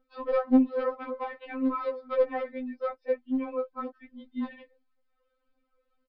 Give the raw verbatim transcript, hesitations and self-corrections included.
Согласно образованием Московской организации Объединенных Наций недели,